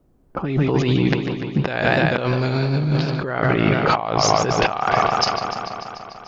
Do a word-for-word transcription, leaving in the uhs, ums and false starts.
We believe that the moon's gravity caused the tide.